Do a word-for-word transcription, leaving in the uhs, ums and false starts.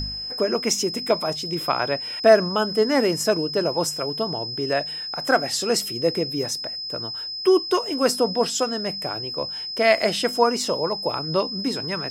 quello che siete capaci di fare per mantenere in salute la vostra automobile attraverso le sfide che vi aspettano. Tutto in questo borsone meccanico che esce fuori solo quando bisogna mettere